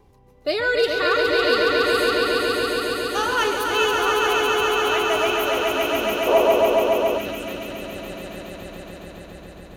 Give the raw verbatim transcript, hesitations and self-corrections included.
They already have names!